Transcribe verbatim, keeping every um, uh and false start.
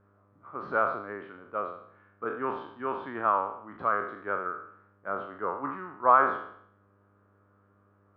assassination. It doesn't. But you'll, you'll see how we tie it together as we go. Would you rise?